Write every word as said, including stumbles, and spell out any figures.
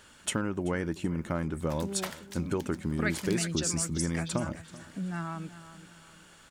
turn it the way that humankind developed and built their communities basically since the beginning of time.